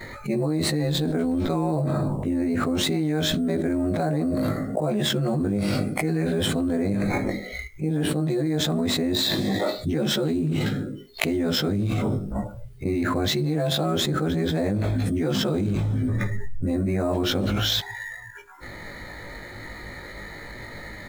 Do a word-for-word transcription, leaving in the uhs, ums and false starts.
Y Moisés se preguntó y le dijo, si ellos me preguntaren cuál es su nombre, ¿qué les responderé? Y respondió Dios a Moisés, yo soy, que yo soy. Y dijo, así dirás a los hijos de Israel, yo soy, me envío a vosotros.